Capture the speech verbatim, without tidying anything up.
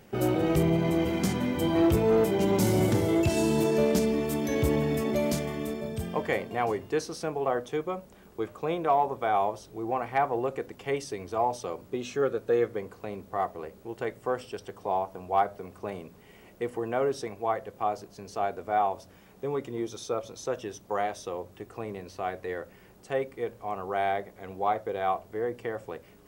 Okay, now we've disassembled our tuba. We've cleaned all the valves. We want to have a look at the casings also. Be sure that they have been cleaned properly. We'll take first just a cloth and wipe them clean. If we're noticing white deposits inside the valves, then we can use a substance such as Brasso to clean inside there. Take it on a rag and wipe it out very carefully.